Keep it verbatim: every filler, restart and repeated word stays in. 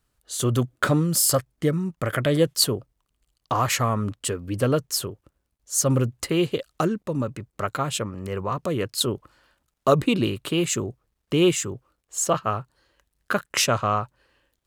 सुदुःखं सत्यं प्रकटयत्सु आशां च विदलत्सु समृद्धेः अल्पमपि प्रकाशं निर्वापयत्सु अभिलेखेषु तेषु सः कक्षः